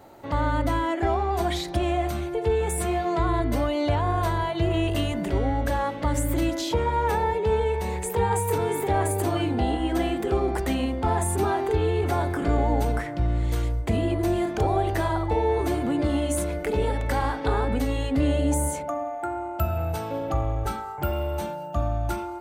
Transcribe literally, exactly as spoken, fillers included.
По дорожке весело гуляли и друга повстречали. Здравствуй, здравствуй, милый друг, ты посмотри вокруг. Ты мне только улыбнись, крепко обнимись.